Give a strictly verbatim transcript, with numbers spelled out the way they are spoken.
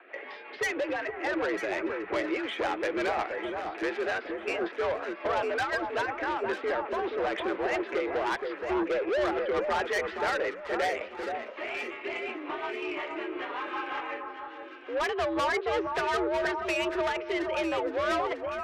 Save big on everything when you shop at Menards. Visit us in-store or on menards dot com to see our full selection of landscape blocks and get your outdoor project started today. Save big money at Menards. One of the largest Star Wars fan collections in the world.